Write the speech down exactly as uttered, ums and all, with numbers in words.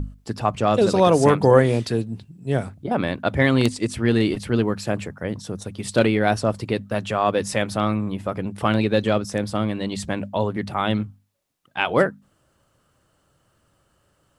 It's a top job. There's a lot of work oriented. Yeah. Yeah, man. Apparently it's it's really it's really work centric, right? So it's like you study your ass off to get that job at Samsung, you fucking finally get that job at Samsung, and then you spend all of your time at work.